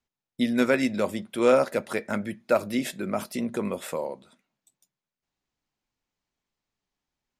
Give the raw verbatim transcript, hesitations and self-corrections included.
Ils ne valident leur victoire qu'après un but tardif de Martin Comerford.